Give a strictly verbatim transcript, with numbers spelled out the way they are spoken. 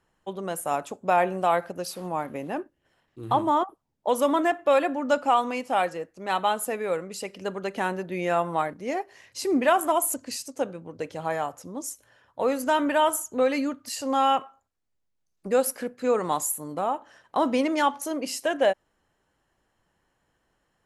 oldu mesela. Çok Berlin'de arkadaşım var benim. Hı hı. Ama o zaman hep böyle burada kalmayı tercih ettim. Ya ben seviyorum bir şekilde burada kendi dünyam var diye. Şimdi biraz daha sıkıştı tabii buradaki hayatımız. O yüzden biraz böyle yurt dışına göz kırpıyorum aslında. Ama benim yaptığım işte de